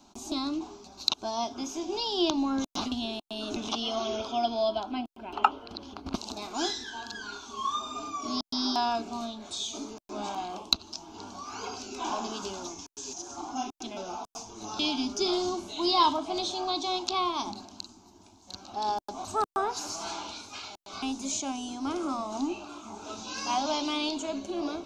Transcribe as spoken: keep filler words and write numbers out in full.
Him, but this is me, and we're doing a video and recordable about Minecraft. Now, we are going to, uh, what do we do? What do we do? Do do do. Well, yeah, we're finishing my giant cat. Uh, first, I need to show you my home. By the way, my name's Red Puma.